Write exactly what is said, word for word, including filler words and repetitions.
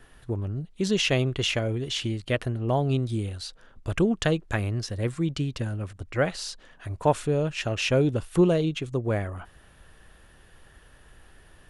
woman is ashamed to show that she is getting along in years, but all take pains that every detail of the dress and coiffure shall show the full age of the wearer.